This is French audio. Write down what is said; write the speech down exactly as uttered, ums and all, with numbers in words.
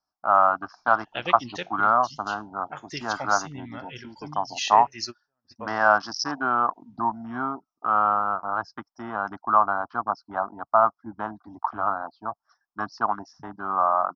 euh, de faire des contrastes de couleurs, ça m'aide aussi à jouer avec les négatifs de temps en temps. Mais euh, j'essaie de d'au mieux euh, respecter euh, les couleurs de la nature parce qu'il n'y a, il y a pas plus belle que les couleurs de la nature, même si on essaie de, euh,